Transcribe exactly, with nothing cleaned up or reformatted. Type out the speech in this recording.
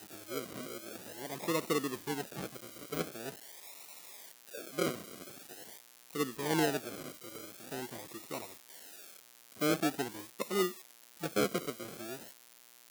I'm sure that's going to be the biggest part of the business. It's going to be the only other business for the phone call to sell. First, it's going to be the first of the business.